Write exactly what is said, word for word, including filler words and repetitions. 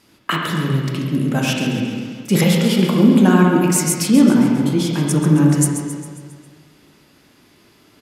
ablehnend gegenüberstehen. Die rechtlichen Grundlagen existieren eigentlich, ein sogenanntes